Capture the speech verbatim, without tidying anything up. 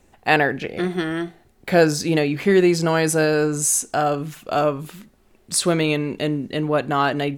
energy. Because, mm-hmm. you know, you hear these noises of of swimming and, and, and whatnot, and I